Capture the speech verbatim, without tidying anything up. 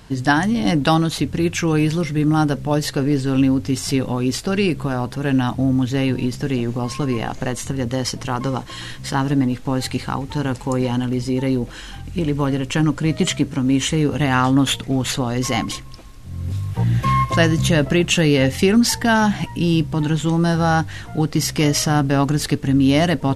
Izdanje donosi priču o izložbi Mlada Poljska, vizualni utisci o istoriji, koja je otvorena u Muzeju istorije Jugoslavije, a predstavlja deset radova savremenih poljskih autora koji analiziraju, ili bolje rečeno kritički promišljaju realnost u svojoj zemlji. Sledeća priča je filmska i podrazumeva utiske sa beogradske premijere